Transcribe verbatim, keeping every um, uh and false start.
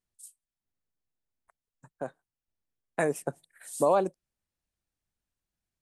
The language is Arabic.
ما هو